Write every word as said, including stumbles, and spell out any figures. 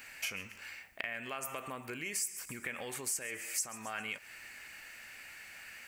And last but not the least, you can also save some money.